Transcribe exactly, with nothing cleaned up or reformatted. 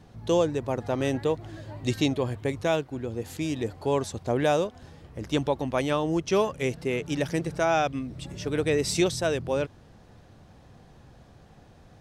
Todo el departamento, distintos espectáculos, desfiles, corsos, tablados. El tiempo ha acompañado mucho este, y la gente está, yo creo que deseosa de poder